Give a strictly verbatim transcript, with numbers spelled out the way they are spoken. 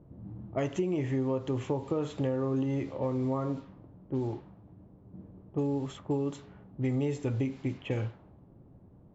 I think if we were to focus narrowly on one to two schools, we miss the big picture.